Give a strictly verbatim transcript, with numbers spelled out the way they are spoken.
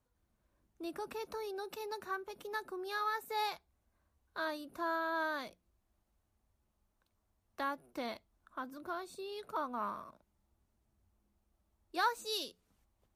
猫系と犬系の完璧な組み合わせ。会いたい。だって、恥ずかしいから。よし